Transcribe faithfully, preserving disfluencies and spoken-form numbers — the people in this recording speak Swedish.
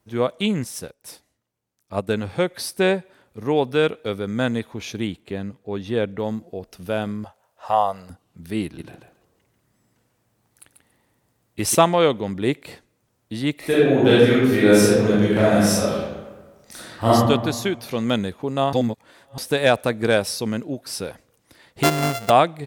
Du har insett att den högste råder över människors riken och ger dem åt vem han vill. I samma ögonblick gick det ordet i uppfyllelse med Nebukadnessar. Han stöttes ut från människorna. De måste äta gräs som en oxe. Himdag